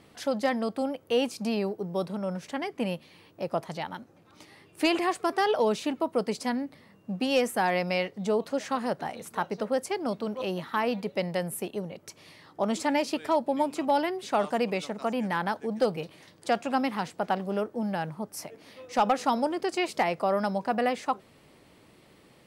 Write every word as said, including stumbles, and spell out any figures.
সজ্জার নতুন এইচডিইউ উদ্বোধন অনুষ্ঠানে তিনি একথা জানান। ফিল্ড হাসপাতাল ও শিল্প প্রতিষ্ঠান বিএসআরএম এর যৌথ সহায়তায় স্থাপিত হয়েছে নতুন এই হাই ডিপেন্ডেন্সি ইউনিট। অনুষ্ঠানে শিক্ষা উপমন্ত্রী বলেন, সরকারি বেসরকারি নানা উদ্যোগে চট্টগ্রামের হাসপাতালগুলোর উন্নয়ন হচ্ছে। সবার সমন্বিত চেষ্টায় করোনা মোকাবেলায়